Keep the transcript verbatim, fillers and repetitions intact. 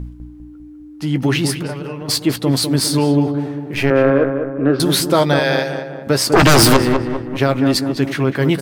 té boží spravedlnosti v tom smyslu, že nezůstane bez odezvy žádný skutek člověka, nic